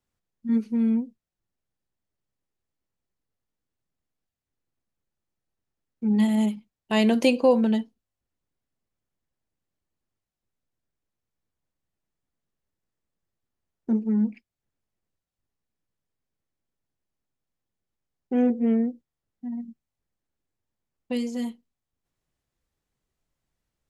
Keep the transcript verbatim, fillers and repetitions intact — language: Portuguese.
Uhum. Né? Aí não tem como, né? Uhum. Uhum. É, pois é.